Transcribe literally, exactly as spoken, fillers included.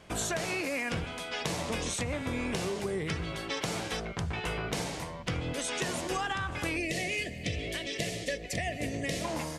saying, don't you send me away. It's just what I'm feeling. I got to tell you now.